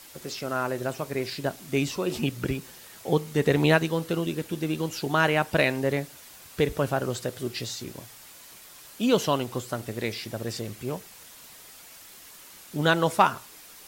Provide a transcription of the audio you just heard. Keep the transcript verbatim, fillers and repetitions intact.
professionale, della sua crescita, dei suoi libri o determinati contenuti che tu devi consumare e apprendere per poi fare lo step successivo. Io sono in costante crescita, per esempio. Un anno fa